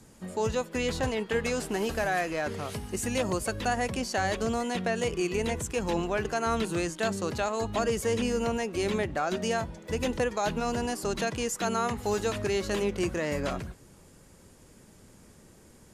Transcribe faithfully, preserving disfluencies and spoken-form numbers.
Forge of creation introduce नहीं कराया गया था, इसलिए हो सकता है कि शायद उन्होंने पहले एलियन एक्स के होम वर्ल्ड का नाम ज़्वेज़दा सोचा हो और इसे ही उन्होंने गेम में डाल दिया, लेकिन फिर बाद में उन्होंने सोचा कि इसका नाम फोर्ज ऑफ क्रिएशन ही ठीक रहेगा।